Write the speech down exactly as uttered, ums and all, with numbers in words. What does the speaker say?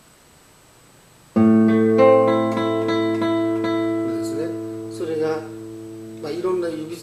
ですね。それが、まあ、いろんな指